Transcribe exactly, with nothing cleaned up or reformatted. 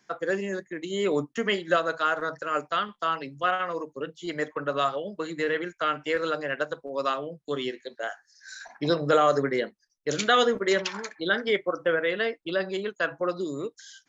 பிரதிநிதிகளுக்கு இடையே ஒற்றுமை இல்லாத காரணத்தினால் தான் தான் இவ்வாறான ஒரு புரட்சியை மேற்கொண்டதாகவும் வெகு விரைவில் தான் தேர்தல் அங்கே நடத்தப் போவதாகவும் கூறியிருக்கின்றார். இது முதலாவது விடயம். இரண்டாவது விடயம், இலங்கையை பொறுத்தவரையில இலங்கையில் தற்பொழுது